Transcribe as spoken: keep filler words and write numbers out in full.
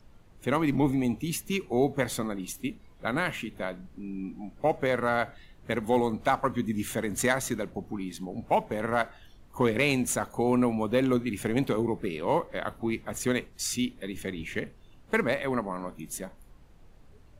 fenomeni movimentisti o personalisti, la nascita mh, un po' per, per volontà proprio di differenziarsi dal populismo, un po' per coerenza con un modello di riferimento europeo eh, a cui Azione si riferisce, per me è una buona notizia.